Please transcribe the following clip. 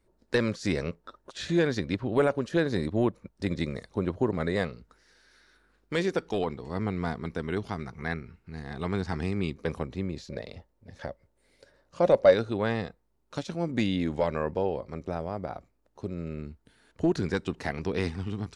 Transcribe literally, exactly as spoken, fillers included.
เต็มเสียงเชื่อในสิ่งที่พูดเวลาคุณเชื่อในสิ่งที่พูดจริงๆเนี่ยคุณจะพูดออกมาได้อย่างไม่ใช่ตะโกนแต่ว่ามันมามันเต็มไปด้วยความหนักแน่นนะฮะแล้วมันจะทำให้มีเป็นคนที่มีเสน่ห์นะครับข้อต่อไปก็คือว่าเขาใช้คำว่า be vulnerable อ่ะมันแปลว่าแบบคุณพูดถึงจากจุดแข็งตัวเองแล้วรู้สึกว่า